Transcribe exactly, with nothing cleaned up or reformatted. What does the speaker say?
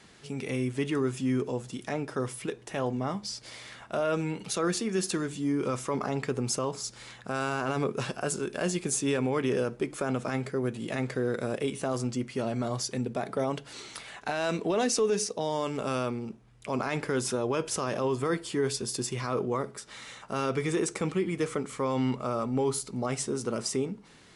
Making a video review of the Anker Fliptail mouse. Um, so I received this to review uh, from Anker themselves, uh, and I'm a, as as you can see, I'm already a big fan of Anker with the Anker uh, eight thousand D P I mouse in the background. Um, when I saw this on um, on Anker's uh, website, I was very curious as to see how it works, uh, because it is completely different from uh, most mices that I've seen.